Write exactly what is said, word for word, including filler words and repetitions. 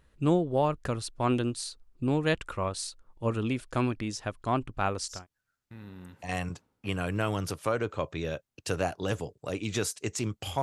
No war correspondents, no Red Cross or relief committees have gone to Palestine. Mm. And, you know, no one's a photocopier to that level. Like, you just, it's impossible.